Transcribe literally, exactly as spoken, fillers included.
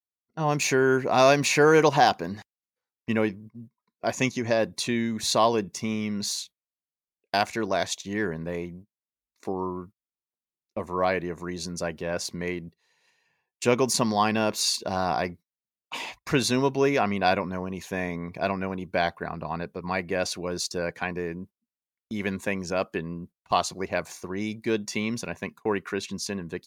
Oh, I'm sure I'm sure it'll happen. You know, I think you had two solid teams after last year, and they, for a variety of reasons, I guess, made juggled some lineups. Uh, I presumably, I mean, I don't know anything. I don't know any background on it, but my guess was to kind of even things up and possibly have three good teams. And I think Corey Christensen and Vic